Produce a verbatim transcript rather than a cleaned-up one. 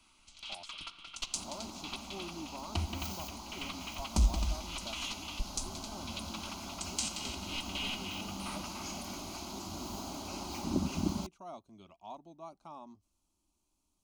Awesome. All right, so before we move on, we'll come up with here and talk a lot about investment. Trial can go to audible dot com